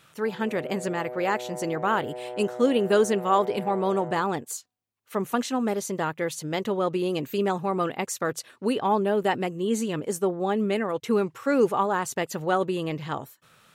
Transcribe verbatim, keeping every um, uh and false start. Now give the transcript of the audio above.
three hundred enzymatic reactions in your body, including those involved in hormonal balance. From functional medicine doctors to mental well-being and female hormone experts, we all know that magnesium is the one mineral to improve all aspects of well-being and health.